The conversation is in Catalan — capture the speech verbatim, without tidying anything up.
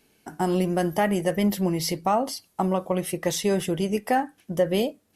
en l'Inventari de Béns Municipals amb la qualificació jurídica de bé